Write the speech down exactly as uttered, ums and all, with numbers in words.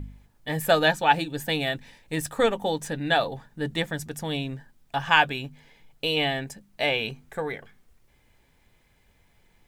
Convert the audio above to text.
And so that's why he was saying it's critical to know the difference between a hobby and a career.